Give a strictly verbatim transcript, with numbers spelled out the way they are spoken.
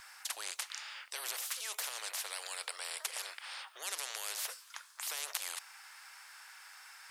week, there was a few comments that I wanted to make, and one of them was, thank you.